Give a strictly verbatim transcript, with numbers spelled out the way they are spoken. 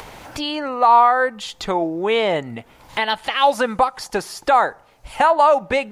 fifty large to win and a thousand bucks to start. Hello, big